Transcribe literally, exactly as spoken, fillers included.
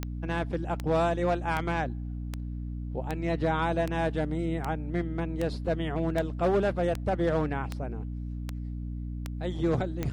لنا في الأقوال والأعمال، وأن يجعلنا جميعا ممن يستمعون القول فيتبعون أحسنه. أيها الإخوة